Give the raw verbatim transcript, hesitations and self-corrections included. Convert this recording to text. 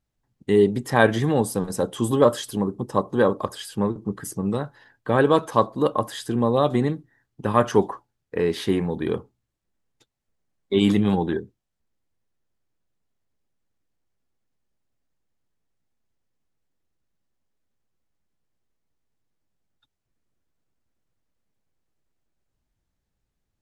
E, bir tercihim olsa mesela tuzlu bir atıştırmalık mı tatlı bir atıştırmalık mı kısmında galiba tatlı atıştırmalığa benim daha çok e, şeyim oluyor. Eğilimim oluyor.